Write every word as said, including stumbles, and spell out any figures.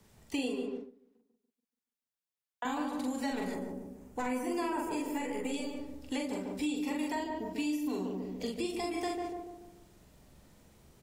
تاني round to the middle. وعايزين نعرف ايه الفرق بين letter P capital و P small. ال P capital